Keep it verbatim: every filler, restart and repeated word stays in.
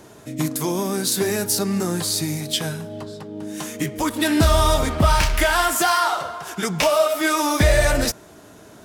И твой свет со мной сейчас, и путь мне новый показал, любовью верность.